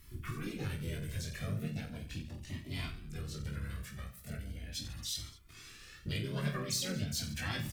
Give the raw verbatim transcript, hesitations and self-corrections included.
great idea because of COVID. That way people can't, yeah, those have been around for about thirty years now, so maybe we'll have a resurgence of drive